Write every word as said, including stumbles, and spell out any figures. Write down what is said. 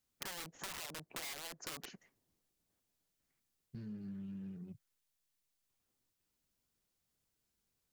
可以自豪的表演作品？嗯，